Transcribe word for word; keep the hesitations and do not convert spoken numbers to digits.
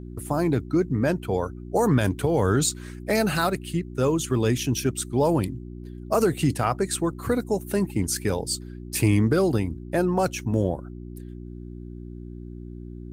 to find a good mentor or mentors, and how to keep those relationships glowing. Other key topics were critical thinking skills, team building, and much more.